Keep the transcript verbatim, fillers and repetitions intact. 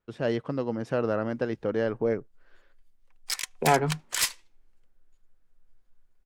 Entonces ahí es cuando comienza verdaderamente la historia del juego. Claro.